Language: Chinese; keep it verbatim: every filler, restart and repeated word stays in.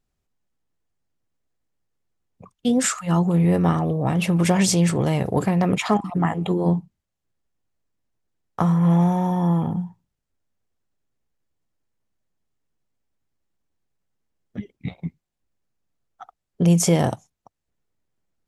金属摇滚乐嘛，我完全不知道是金属类，我感觉他们唱的还蛮多。哦，理解。